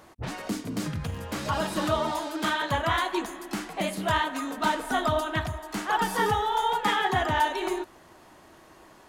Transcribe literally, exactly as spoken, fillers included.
A Barcelona la ràdio és Ràdio Barcelona. A Barcelona la ràdio.